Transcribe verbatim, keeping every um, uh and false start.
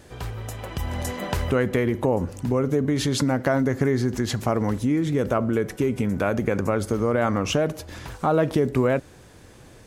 Το εταιρικό. Μπορείτε επίσης να κάνετε χρήση της εφαρμογής για τάμπλετ και κινητά, την κατεβάζετε δωρεάν ως Earth, αλλά και του Earth